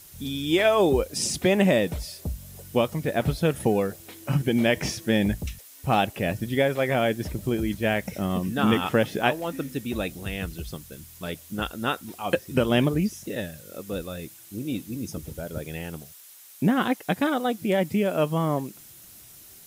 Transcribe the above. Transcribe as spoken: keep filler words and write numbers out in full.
Yo, Spinheads. Welcome to episode four of the Next Spin podcast. Did you guys like how I just completely jacked um, nah, Nick Fresh? I, I want them to be like lambs or something. Like, not not obviously. The, the Lamelies? Yeah, but like, we need we need something better, like an animal. Nah, I, I kind of like the idea of, um,